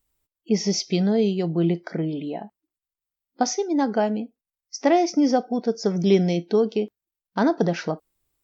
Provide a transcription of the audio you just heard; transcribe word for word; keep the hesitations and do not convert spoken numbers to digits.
и за спиной ее были крылья. Босыми ногами, стараясь не запутаться в длинной тоге, она подошла